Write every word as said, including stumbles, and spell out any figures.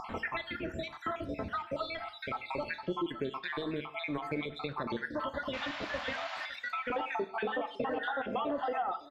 Vamos allá.